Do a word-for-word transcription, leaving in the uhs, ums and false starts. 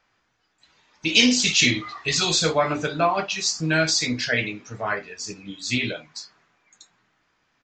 The institute is also one of the largest nursing training providers in New Zealand.